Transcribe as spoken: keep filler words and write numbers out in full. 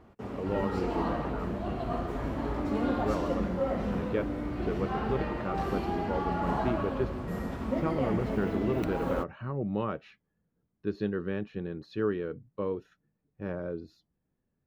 along with relevant, get to what the political consequences of all this might be, but just tell our listeners a little bit about how much this intervention in Syria both has